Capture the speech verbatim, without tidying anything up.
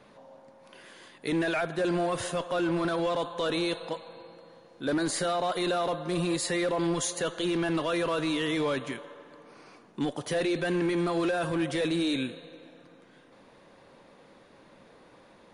إن العبد الموفق المنور الطريق لمن سار إلى ربه سيرا مستقيما غير ذي عوج، مقتربا من مولاه الجليل